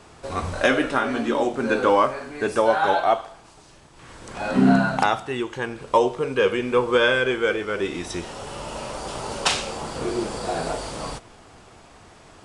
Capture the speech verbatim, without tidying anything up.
Every time when you open the door, the door go up. After you can open the window very, very, very easy.